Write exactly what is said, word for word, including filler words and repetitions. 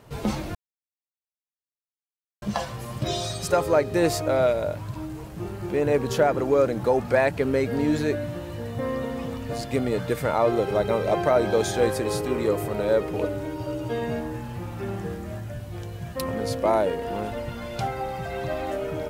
Stuff like this, uh, being able to travel the world and go back and make music, just give me a different outlook. Like, I'm, I'll probably go straight to the studio from the airport. I'm inspired, man.